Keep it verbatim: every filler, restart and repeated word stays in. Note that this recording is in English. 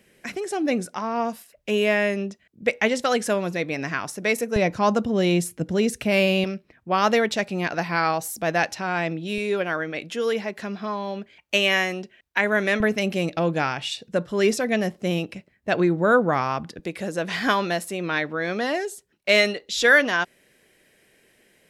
I think something's off. And I just felt like someone was maybe in the house. So basically I called the police. The police came while they were checking out the house. By that time, you and our roommate Julie had come home. And I remember thinking, oh gosh, the police are going to think that we were robbed because of how messy my room is. And sure enough,